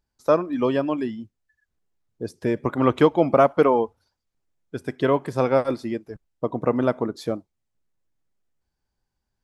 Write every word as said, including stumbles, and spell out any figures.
contestaron y luego ya no leí. Este, porque me lo quiero comprar, pero este, quiero que salga el siguiente para comprarme la colección.